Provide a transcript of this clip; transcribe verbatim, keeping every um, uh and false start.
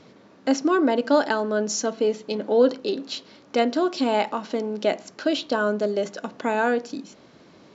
As more medical ailments surface in old age, dental care often gets pushed down the list of priorities.